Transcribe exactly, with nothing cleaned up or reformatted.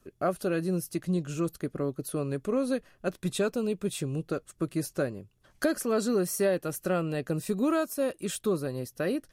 автор одиннадцати книг жесткой провокационной прозы, отпечатанной почему-то в Пакистане. Как сложилась вся эта странная конфигурация и что за ней стоит,